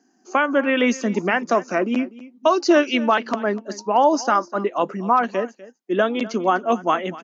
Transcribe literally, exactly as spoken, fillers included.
Find the really sentimental value. Also, you might comment as well some on the open market belonging to one of my